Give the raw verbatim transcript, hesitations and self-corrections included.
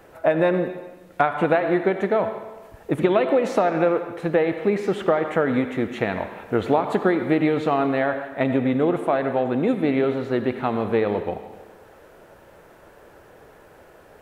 And then after that, you're good to go. If you like what you saw today, please subscribe to our YouTube channel. There's lots of great videos on there, and you'll be notified of all the new videos as they become available.